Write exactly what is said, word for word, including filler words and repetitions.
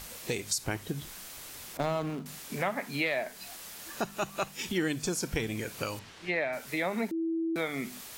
they expected? Um, not yet. You're anticipating it, though. Yeah, the only um,